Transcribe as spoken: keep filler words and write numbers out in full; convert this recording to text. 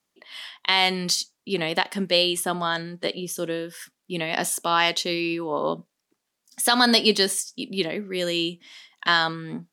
And, you know, that can be someone that you sort of, you know, aspire to, or someone that you just, you know, really um,